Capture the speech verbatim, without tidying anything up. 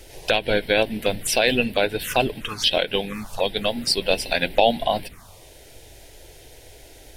Dabei werden dann zeilenweise Fallunterscheidungen vorgenommen, so dass eine Baumart